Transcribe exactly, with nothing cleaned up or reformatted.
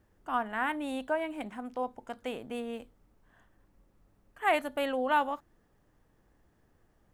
ก่อนหน้านี้ก็ยังเห็นทำตัวปกติดีใครจะไปรู้ล่ะว่า